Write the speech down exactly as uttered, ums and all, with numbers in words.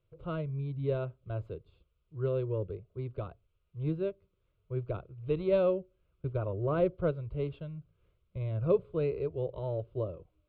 multimedia message. Really will be. We've got music, we've got video, we've got a live presentation, and hopefully it will all flow.